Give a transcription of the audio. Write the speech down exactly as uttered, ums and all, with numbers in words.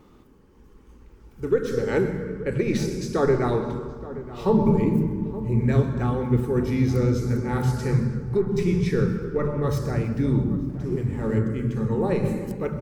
The rich man, at least, started out humbly. He knelt down before Jesus and asked him, "Good teacher, what must I do to inherit eternal life?" But